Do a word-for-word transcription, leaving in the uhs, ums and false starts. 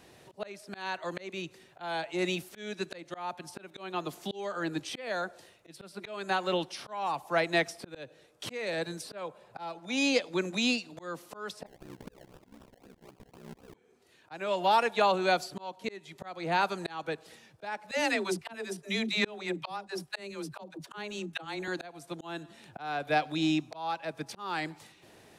placemat or maybe uh, any food that they drop, instead of going on the floor or in the chair, it's supposed to go in that little trough right next to the kid. And so uh, we, when we were first, I know a lot of y'all who have small kids, you probably have them now, but back then it was kind of this new deal. We had bought this thing. It was called the Tiny Diner. That was the one uh, that we bought at the time.